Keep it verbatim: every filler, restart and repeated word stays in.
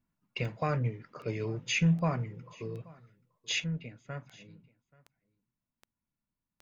碘化钕可由氢化钕和氢碘酸反应。